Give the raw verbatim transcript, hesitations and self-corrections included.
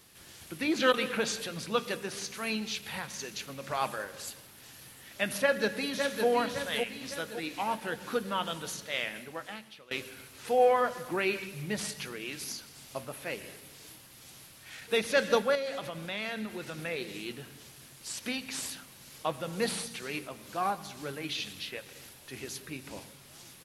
But these early Christians looked at this strange passage from the Proverbs and said that these four things that the author could not understand were actually four great mysteries of the faith. They said the way of a man with a maid speaks of the mystery of God's relationship to his people.